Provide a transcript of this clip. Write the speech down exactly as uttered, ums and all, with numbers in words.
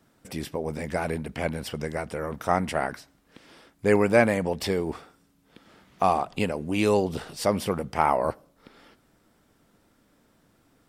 But when they got independence, when they got their own contracts, they were then able to, uh, you know, wield some sort of power.